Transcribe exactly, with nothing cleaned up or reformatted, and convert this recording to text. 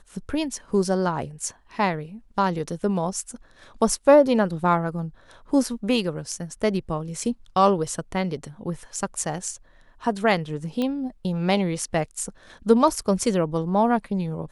The prince whose alliance Harry valued the most was Ferdinand of Aragon, whose vigorous and steady policy, always attended with success, had rendered him, in many respects, the most considerable monarch in Europe.